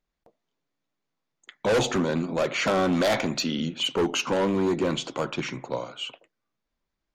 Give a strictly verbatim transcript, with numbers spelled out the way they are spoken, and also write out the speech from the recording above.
Ulstermen like Sean McEntee spoke strongly against the partition clause.